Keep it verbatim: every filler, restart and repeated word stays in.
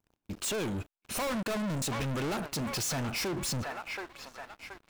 two. Foreign governments have been reluctant to send troops and